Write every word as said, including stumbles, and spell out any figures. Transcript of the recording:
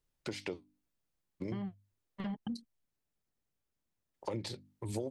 bestimmen. Mhm. Und wo